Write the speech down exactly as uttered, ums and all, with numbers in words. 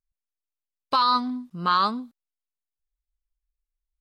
帮忙